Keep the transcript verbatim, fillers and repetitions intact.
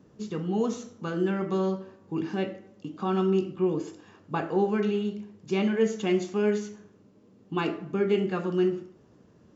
the most vulnerable would hurt economic growth, but overly generous transfers might burden government